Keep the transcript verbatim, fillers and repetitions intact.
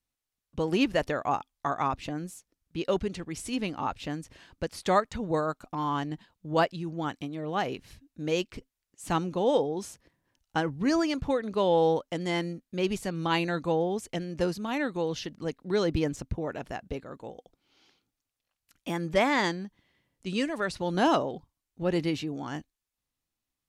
believe that there are, are options, be open to receiving options, but start to work on what you want in your life. Make some goals, a really important goal, and then maybe some minor goals. And those minor goals should like really be in support of that bigger goal. And then the universe will know what it is you want.